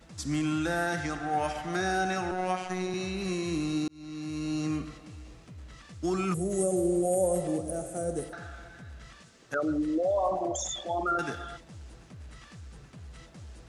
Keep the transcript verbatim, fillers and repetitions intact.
بسم الله الرحمن الرحيم قل هو الله أحد الله الصمد